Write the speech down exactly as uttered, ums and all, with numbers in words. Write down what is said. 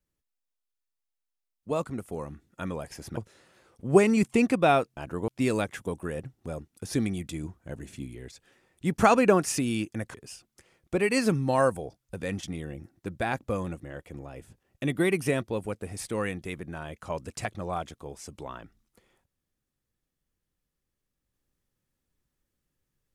Welcome to Forum. I'm Alexis. When you think about the electrical grid, well, assuming you do every few years, you probably don't see an eclipse. But it is a marvel of engineering, the backbone of American life, and a great example of what the historian David Nye called the technological sublime.